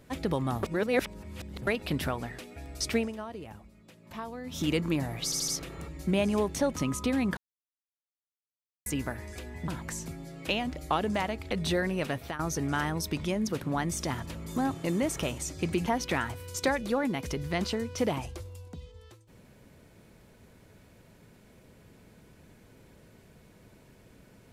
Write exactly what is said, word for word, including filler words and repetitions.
Selectable mode, rear brake controller, streaming audio, power heated mirrors, manual tilting steering receiver, box, and automatic. A journey of a thousand miles begins with one step. Well, in this case, it'd be test drive. Start your next adventure today.